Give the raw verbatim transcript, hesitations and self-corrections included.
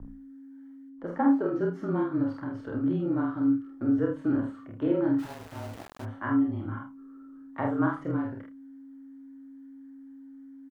Das kannst du im Sitzen machen, das kannst du im Liegen machen. Im Sitzen ist gegebenenfalls etwas angenehmer. Also mach's dir mal